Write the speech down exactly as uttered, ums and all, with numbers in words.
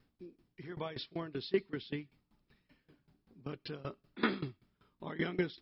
hereby sworn to secrecy. But uh, our youngest